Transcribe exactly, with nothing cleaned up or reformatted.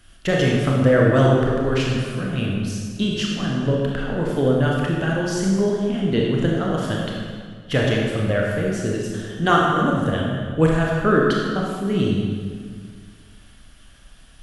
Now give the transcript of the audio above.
Judging from their well-proportioned frames, each one looked powerful enough to battle single-handed with an elephant. Judging from their faces, not one of them would have hurt a flea.